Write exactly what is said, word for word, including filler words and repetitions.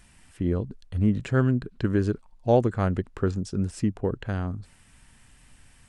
field, and he determined to visit all the convict prisons in the seaport towns.